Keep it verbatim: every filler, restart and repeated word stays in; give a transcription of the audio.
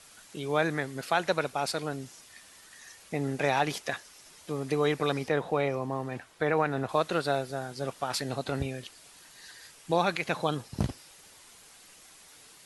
Igual me, me falta para pasarlo en, en realista. Du- Debo ir por la mitad del juego, más o menos. Pero bueno, en los otros ya, ya, ya los pasé en los otros niveles. ¿Vos a qué estás jugando?